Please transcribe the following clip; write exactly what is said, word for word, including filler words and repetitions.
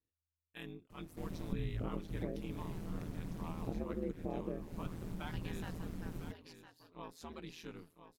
And unfortunately, I was getting chemo during that trial, so I couldn't do it. But the fact I guess is, that's the fact is, well, somebody should have.